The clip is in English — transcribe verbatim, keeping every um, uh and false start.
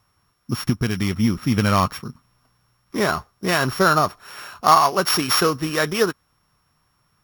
The stupidity of youth, even at Oxford. Yeah, yeah, and fair enough. Uh, let's see, so the idea that